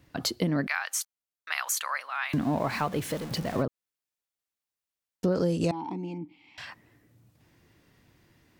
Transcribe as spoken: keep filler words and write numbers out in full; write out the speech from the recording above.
in regards to the male storyline or how they fit into that relationship. Absolutely, yeah. I mean,